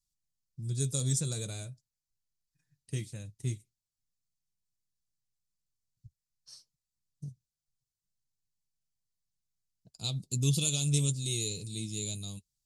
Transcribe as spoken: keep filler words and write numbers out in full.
मुझे तो अभी से लग रहा है। ठीक है, ठीक। आप दूसरा गांधी मत लिए लीजिएगा नाम।